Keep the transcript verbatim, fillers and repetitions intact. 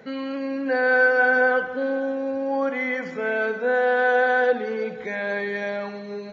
النَّاقُورِ فَذَٰلِكَ يَوْمَئِذٍ